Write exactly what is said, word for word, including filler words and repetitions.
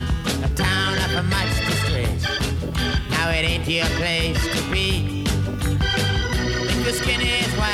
a town of much distress. Now it ain't your place to be. If your skin is white,